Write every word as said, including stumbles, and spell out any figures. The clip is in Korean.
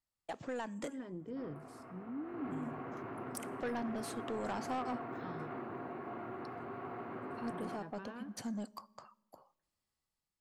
폴란드. 폴란드. 음. 폴란드 수도라서 아. 바르샤바도 괜찮을 것 같고.